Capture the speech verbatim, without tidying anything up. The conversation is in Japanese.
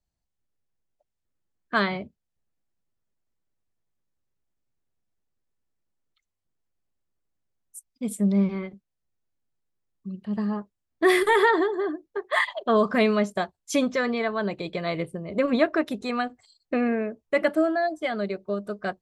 はい。ですね。本当だ。あ、わかりました。慎重に選ばなきゃいけないですね。でもよく聞きます。うん。だから東南アジアの旅行とかっ